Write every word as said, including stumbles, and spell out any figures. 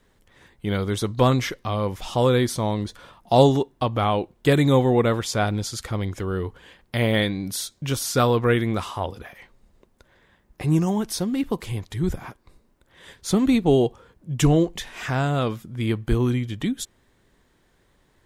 You know, there's a bunch of holiday songs all about getting over whatever sadness is coming through and just celebrating the holiday. And you know what? Some people can't do that. Some people don't have the ability to do so.